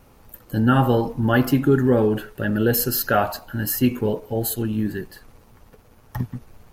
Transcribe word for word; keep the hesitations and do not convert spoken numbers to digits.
The novel "Mighty Good Road" by Melissa Scott and a sequel also use it.